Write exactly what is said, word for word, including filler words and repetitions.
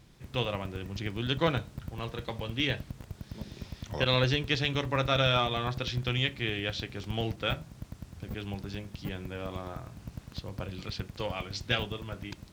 tota la banda de música d'Ulldecona. Un altre cop bon dia. Bon dia. Per a la gent que s'ha incorporat ara a la nostra sintonia, que ja sé que és molta, perquè és molta gent qui endega la... el seu aparell receptor a les deu del matí,